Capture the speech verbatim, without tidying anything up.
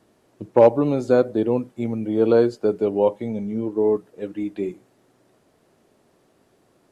The problem is that they don't even realize that they're walking a new road every day.